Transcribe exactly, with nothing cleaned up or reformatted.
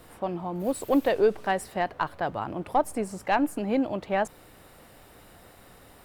von Hormuz und der Ölpreis fährt Achterbahn. Und trotz dieses ganzen Hin und Hers